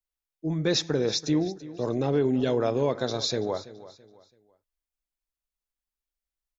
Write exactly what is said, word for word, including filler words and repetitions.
Un vespre d'estiu tornava un llaurador a casa seua.